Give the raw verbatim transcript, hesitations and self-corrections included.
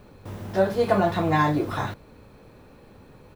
เจ้าหน้าที่กำลังทำงานอยู่ค่ะ